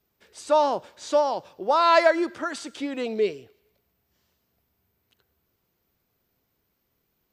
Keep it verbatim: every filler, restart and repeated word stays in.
Saul, Saul, why are you persecuting me?